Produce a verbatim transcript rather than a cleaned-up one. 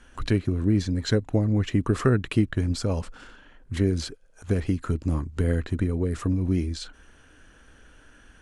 particular reason, except one which he preferred to keep to himself, viz., that he could not bear to be away from Louise.